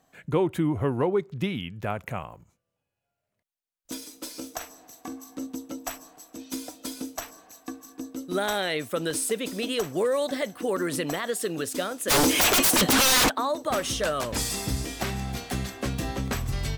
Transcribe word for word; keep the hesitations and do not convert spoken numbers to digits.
Go to heroic deed dot com. Live from the Civic Media World Headquarters in Madison, Wisconsin, it's the Todd Albar Show.